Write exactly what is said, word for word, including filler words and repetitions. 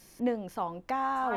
หนึ่ง สอง เก้า